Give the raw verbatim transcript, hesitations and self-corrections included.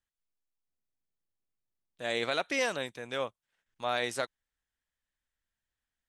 Aí vale a pena, entendeu? Mas